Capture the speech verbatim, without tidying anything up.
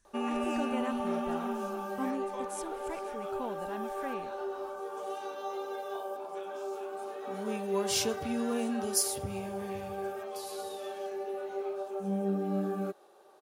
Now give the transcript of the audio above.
I think I'll get up now, Belle. Only it's so frightfully cold that I'm afraid. We worship you in the Spirit.